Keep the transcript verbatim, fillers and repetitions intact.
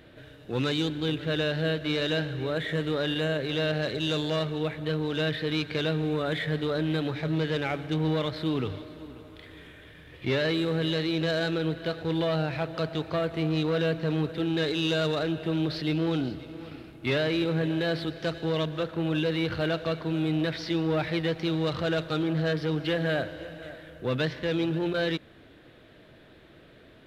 ومن يضلل فلا هادي له، وأشهد أن لا إله إلا الله وحده لا شريك له، وأشهد أن محمدًا عبده ورسوله. يا أيها الذين آمنوا اتقوا الله حق تقاته ولا تموتن إلا وأنتم مسلمون. يا أيها الناس اتقوا ربكم الذي خلقكم من نفس واحدة وخلق منها زوجها وبث منهما